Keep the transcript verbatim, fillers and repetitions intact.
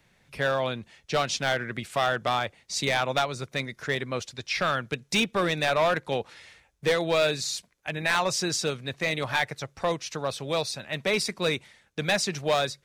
Carroll and John Schneider to be fired by Seattle. That was the thing that created most of the churn. But deeper in that article, there was an analysis of Nathaniel Hackett's approach to Russell Wilson. And basically, the message was,